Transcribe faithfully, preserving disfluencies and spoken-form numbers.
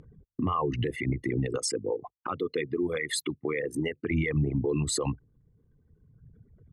má už definitívne za sebou. A do tej druhej vstupuje s nepríjemným bonusom.